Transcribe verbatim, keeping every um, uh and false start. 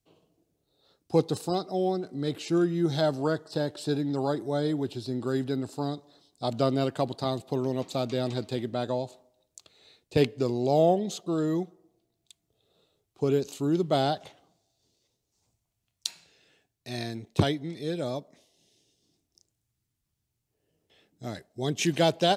Put the front on. Make sure you have Rec-Tec sitting the right way, which is engraved in the front. I've done that a couple times, put it on upside down, had to take it back off. Take the long screw, put it through the back, and tighten it up. All right, once you got that